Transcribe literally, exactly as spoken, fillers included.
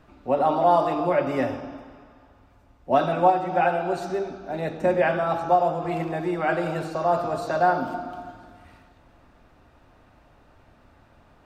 والأمراض المعدية، وأن الواجب على المسلم أن يتبع ما أخبره به النبي عليه الصلاة والسلام